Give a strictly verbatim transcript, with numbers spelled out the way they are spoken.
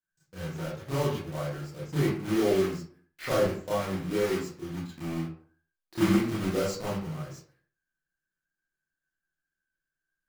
as uh, technology providers, I think we always try to find ways for you to, to, to be less compromised.